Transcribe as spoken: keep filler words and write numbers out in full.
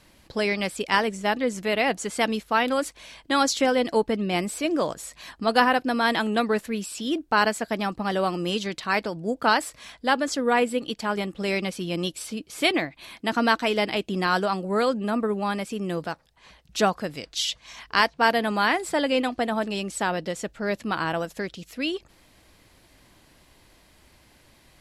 Player na si Alexander Zverev sa semifinals ng Australian Open men's singles. Maghaharap naman ang number three seed para sa kanyang pangalawang major title bukas laban sa rising Italian player na si Jannik Sinner na kamakailan ay tinalo ang world number one na si Novak Djokovic. At para naman sa lagay ng panahon ngayong Sabado sa Perth, maaraw at thirty-three.